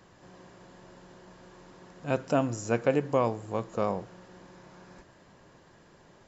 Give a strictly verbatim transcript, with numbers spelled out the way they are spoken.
а там заколебал вокал